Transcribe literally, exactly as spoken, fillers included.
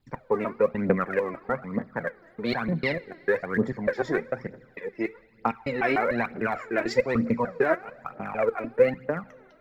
por ejemplo, en llamarlo más claro. Y también desarrollar muchas conversaciones. Es decir, ahí las se pueden encontrar a la venta